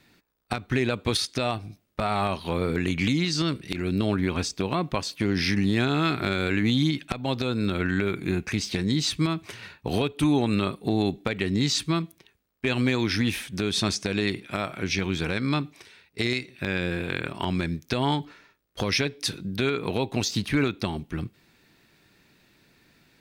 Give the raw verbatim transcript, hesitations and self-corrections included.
appelé l'apostat par euh, l'Église, et le nom lui restera parce que Julien, euh, lui, abandonne le euh, christianisme, retourne au paganisme, permet aux Juifs de s'installer à Jérusalem et euh, en même temps projette de reconstituer le temple.